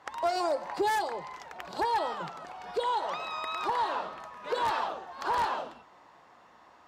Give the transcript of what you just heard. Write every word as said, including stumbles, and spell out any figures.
or go home. Go home. Go home.